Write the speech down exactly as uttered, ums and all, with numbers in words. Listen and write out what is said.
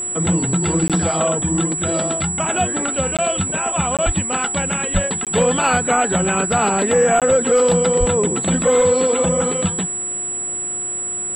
mi ò òrìṣà òbúrúkẹ́. balógun dòdò ń dáwà ó sì máa pẹ́ láyé. kó máa ka jọ̀nà sáàyè ẹrọ́jọ́ síkó.